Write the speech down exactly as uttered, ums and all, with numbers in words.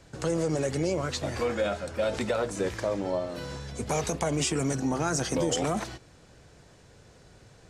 פרים ומנגנים, רק שנייה. הכל ביחד, כי אל תיגע רק זה, הכרנו ה... דיברת פעם מישהו לומד גמרא, זה חידוש, לא?